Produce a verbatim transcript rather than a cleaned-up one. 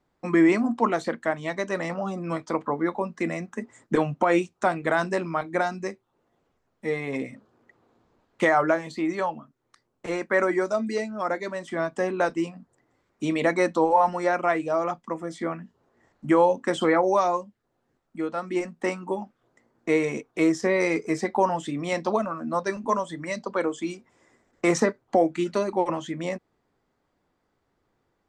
convivimos por la cercanía que tenemos en nuestro propio continente, de un país tan grande, el más grande, eh, que hablan ese idioma. Eh, pero yo también, ahora que mencionaste el latín, y mira que todo va muy arraigado a las profesiones, yo que soy abogado, yo también tengo eh, ese, ese conocimiento, bueno, no tengo conocimiento, pero sí ese poquito de conocimiento